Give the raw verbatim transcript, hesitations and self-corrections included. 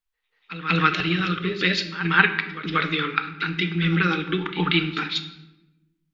El bateria del grup és Marc Guardiola, antic membre del grup Obrint Pas.